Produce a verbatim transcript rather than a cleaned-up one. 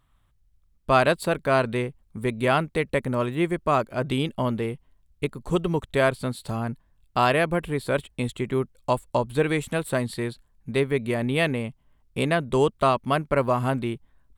ਭਾਰਤ ਸਰਕਾਰ ਦੇ ਵਿਗਿਆਨ ਤੇ ਟੈਕਨੋਲੋਜੀ ਵਿਭਾਗ ਅਧੀਨ ਆਉਂਦੇ ਇੱਕ ਖ਼ੁਦਮੁਖਤਿਆਰ ਸੰਸਥਾਨ Aryabhatta research institute of ਔਬਜ਼ਰਵੇਸ਼ਨਲ sciences ਦੇ ਵਿਗਿਆਨੀਆਂ ਨੇ ਇਨ੍ਹਾਂ ਦੋ ਤਾਪਮਾਨ ਪ੍ਰਵਾਹਾਂ ਦੀ